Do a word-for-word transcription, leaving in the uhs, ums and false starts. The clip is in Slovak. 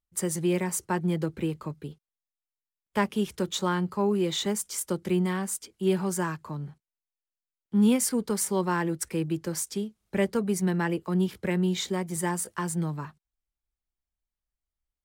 zviera spadne do priekopy. Takýchto článkov je šesťstotrinásť, jeho zákon. Nie sú to slová ľudskej bytosti, preto by sme mali o nich premýšľať zas a znova.